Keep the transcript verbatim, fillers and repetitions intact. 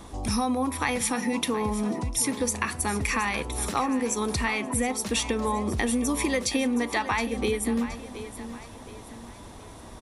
Hormonfreie Verhütung, Zyklusachtsamkeit, Frauengesundheit, Selbstbestimmung. Es sind so viele Themen mit dabei gewesen.